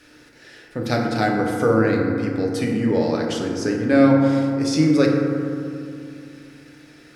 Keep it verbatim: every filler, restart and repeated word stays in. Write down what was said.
from time to time referring people to you all, actually, to say, you know, it seems like